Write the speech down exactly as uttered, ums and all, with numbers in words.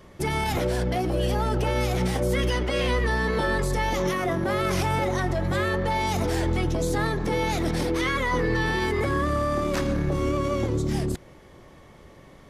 Baby, you'll get sick of being the monster out of my head, under my bed, thinking something out of my nightmares.